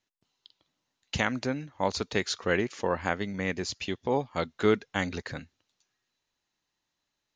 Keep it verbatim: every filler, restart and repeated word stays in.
Camden also takes credit for having made his pupil a good Anglican.